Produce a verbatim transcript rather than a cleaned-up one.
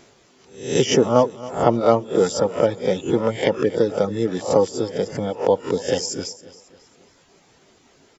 It should not come down to a supply that human capital is the only resources that Singapore possesses.